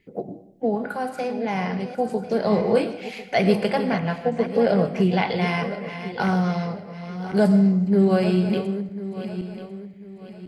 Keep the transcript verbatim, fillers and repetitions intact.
cũng muốn coi xem là cái khu vực tôi ở ấy, tại vì cái căn bản là khu vực tôi ở thì lại là ờ, gần người địa